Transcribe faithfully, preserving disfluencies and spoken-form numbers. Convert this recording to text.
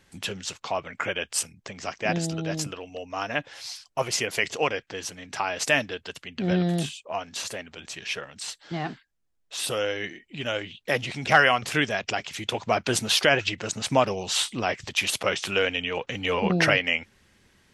in terms of carbon credits and things like that. Mm. That's a little more minor. Obviously, it affects audit. There's an entire standard that's been developed mm. on sustainability assurance. Yeah. So, you know, and you can carry on through that. Like if you talk about business strategy, business models, like that you're supposed to learn in your in your mm. training.